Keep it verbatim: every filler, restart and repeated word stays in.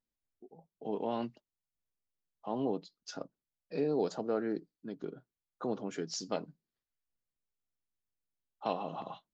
我我忘，好像我差，哎，我差不多要去那个跟我同学吃饭了。好好好。